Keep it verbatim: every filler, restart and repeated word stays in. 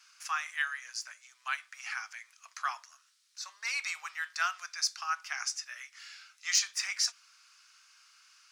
areas that you might be having a problem. So maybe when you're done with this podcast today, you should take some